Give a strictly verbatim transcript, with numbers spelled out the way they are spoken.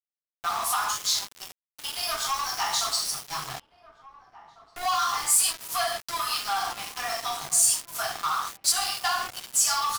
然后发出声音。你那个时候的感受是怎么样的？哇，很兴奋，对了，每个人都很兴奋哈。所以当你教